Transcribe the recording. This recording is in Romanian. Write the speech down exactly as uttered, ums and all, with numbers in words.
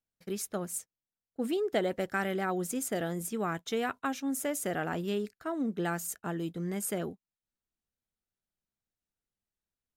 Hristos. Cuvintele pe care le auziseră în ziua aceea ajunseseră la ei ca un glas al lui Dumnezeu.